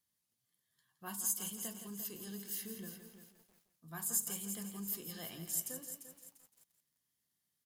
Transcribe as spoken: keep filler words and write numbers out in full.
Was ist der Hintergrund für Ihre Gefühle? Was ist der Hintergrund für Ihre Ängste?